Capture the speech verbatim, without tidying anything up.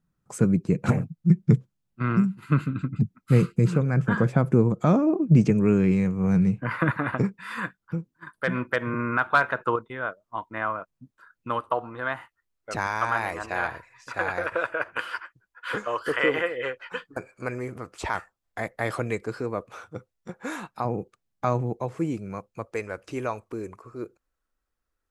เซอร์วิสเยอะอืม ในในช่วงนั้นผมก็ชอบดูเออดีจังเลยประมาณนี้ เป็นเป็นนักวาดการ์ตูนที่แบบออกแนวแบบโนตมใช่ไหมแบบใช่ประมาณอย่างนั้นใช่ใช่โอเคก็คือมันมันมีแบบฉากไอไอคอนิกก็คือแบบ เอาเอาเอาผู้หญิงมามาเป็นแบบที่รองปืนก็คือ